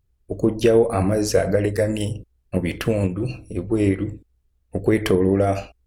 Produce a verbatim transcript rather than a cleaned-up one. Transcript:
okuggyawo amazzi agalegamye mu bitundu ebweru okwetooloola